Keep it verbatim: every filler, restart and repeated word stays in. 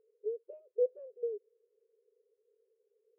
We think differently.